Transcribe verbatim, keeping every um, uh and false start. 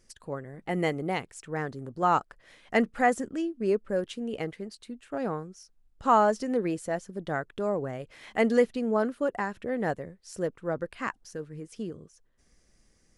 corner, and then the next, rounding the block, and presently reapproaching the entrance to Troyon's, paused in the recess of a dark doorway, and lifting one foot after another, slipped rubber caps over his heels.